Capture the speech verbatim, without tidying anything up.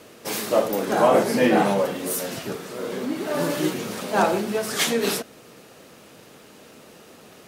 Tako je, ali ne idem ovaj dio nešto. Da, vidim, ja se širi